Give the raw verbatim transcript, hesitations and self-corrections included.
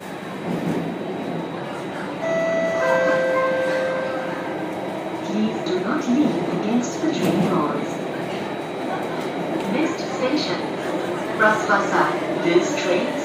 Please do not lean against the train doors. Next station, Bras Basah. This train